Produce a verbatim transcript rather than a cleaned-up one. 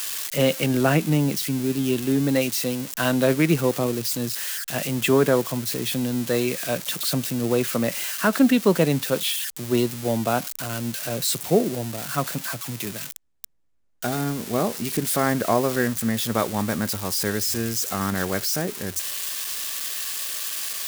uh, enlightening. It's been really illuminating. And I really hope our listeners uh, enjoyed our conversation and they uh, took something away from it. How can people get in touch with Wombat and uh, support Wombat? How can, how can we do that? Um, well, you can find all of our information about Wombat Mental Health Services on our website. It's